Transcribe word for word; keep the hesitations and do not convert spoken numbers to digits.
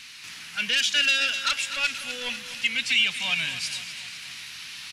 An der Stelle Abspann, wo die Mitte hier vorne ist.